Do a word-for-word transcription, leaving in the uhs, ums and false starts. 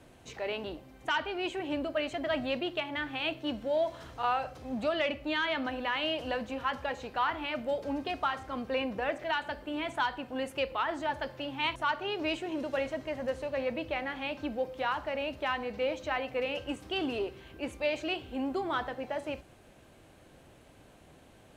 करेंगी। साथ ही विश्व हिंदू परिषद का ये भी कहना है कि वो जो लड़कियां या महिलाएं लव जिहाद का शिकार हैं वो उनके पास कंप्लेंट दर्ज करा सकती हैं, साथ ही पुलिस के पास जा सकती हैं। साथ ही विश्व हिंदू परिषद के सदस्यों का ये भी कहना है कि वो क्या करें, क्या निर्देश जारी करें, इसके लिए स्पेशली हिंदू माता पिता से